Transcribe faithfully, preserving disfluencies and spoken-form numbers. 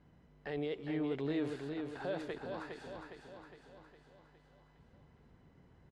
and yet you would live a perfect life.